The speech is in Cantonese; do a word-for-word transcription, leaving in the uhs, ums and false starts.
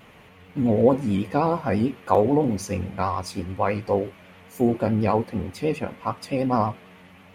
我依家喺九龍城衙前圍道，附近有停車場泊車嗎